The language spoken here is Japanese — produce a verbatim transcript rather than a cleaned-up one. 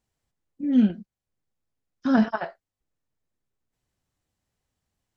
うん。はいはい。